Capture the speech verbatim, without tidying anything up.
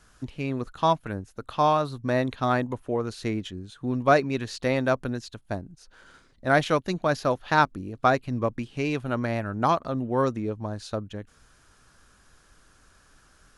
maintain with confidence the cause of mankind before the sages, who invite me to stand up in its defense. And I shall think myself happy if I can but behave in a manner not unworthy of my subject.